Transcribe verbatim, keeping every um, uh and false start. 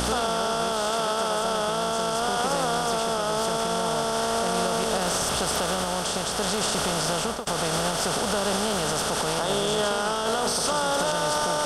Przedstawiono łącznie czterdzieści pięć zarzutów obejmujących udaremnienie zaspokojenia.